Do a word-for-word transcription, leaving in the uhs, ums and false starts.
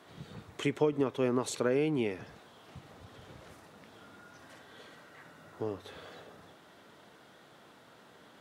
приподнятое настроение. Вот.